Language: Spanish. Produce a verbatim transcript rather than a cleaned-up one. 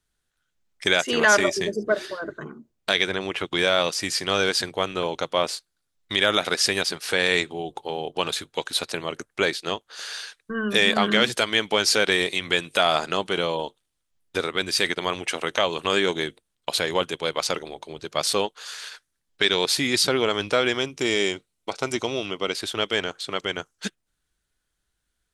Qué Sí, lástima, la sí, verdad sí. que es súper fuerte. Hay que tener mucho cuidado, sí, si no, de vez en cuando capaz mirar las reseñas en Facebook o, bueno, si vos que usaste el Marketplace, ¿no? Eh, aunque a Ujú. veces también pueden ser eh, inventadas, ¿no? Pero de repente sí hay que tomar muchos recaudos. No digo que, o sea, igual te puede pasar como, como te pasó, pero sí, es algo lamentablemente bastante común, me parece, es una pena, es una pena.